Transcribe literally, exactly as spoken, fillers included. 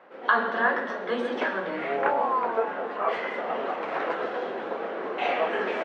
Антракт десять хвилин.